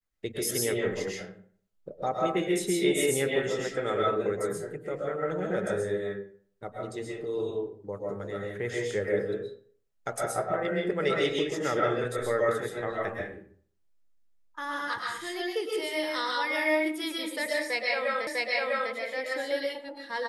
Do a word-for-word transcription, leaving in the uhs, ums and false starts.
একটু senior position. আপনি দেখেছি এই সিনিয়র পজিশনের জন্য আবেদন করেছেন, কিন্তু আপনার মনে হয় না যে আপনি যেহেতু বর্তমানে ফ্রেশ গ্রাজুয়েট, আচ্ছা আপনার এমনিতে মানে এই পজিশনে আবেদন করার পিছনে কারণটা কি? আসলে কি যে আমার যে রিসার্চ ব্যাকগ্রাউন্ড ব্যাকগ্রাউন্ডটা সেটা আসলে খুব ভালো